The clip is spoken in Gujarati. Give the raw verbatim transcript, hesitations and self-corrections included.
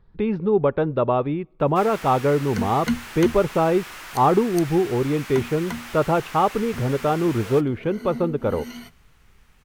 ટીઝનું બટન દબાવી તમારા કાગળનું માપ, પેપર સાઇઝ, આડું ઊભું ઓરિએન્ટેશન તથા છાપની ઘનતાનું રિઝોલ્યુશન પસંદ કરો.